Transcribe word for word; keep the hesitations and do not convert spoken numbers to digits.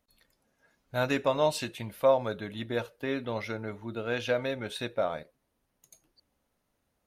L'indépendance est une forme de liberté dont je ne voudrais jamais me séparer.